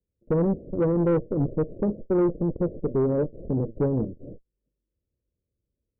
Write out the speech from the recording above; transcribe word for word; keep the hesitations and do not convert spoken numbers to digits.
James Randolph successfully contested the election of James.